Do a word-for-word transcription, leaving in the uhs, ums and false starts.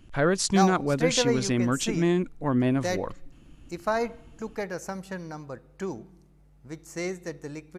Pirates knew now, not whether she was a merchantman or man of war. If I look at assumption number two, which says that the liquid